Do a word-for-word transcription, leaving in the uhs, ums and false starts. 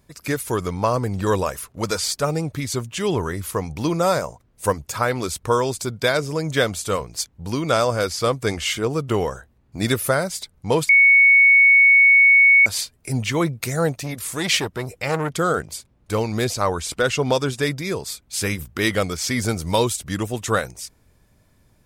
Gift for the mom in your life with a stunning piece of jewelry from Blue Nile. From timeless pearls to dazzling gemstones, Blue Nile has something she'll adore. Need it fast? Most enjoy guaranteed free shipping and returns. Don't miss our special Mother's Day deals. Save big on the season's most beautiful trends.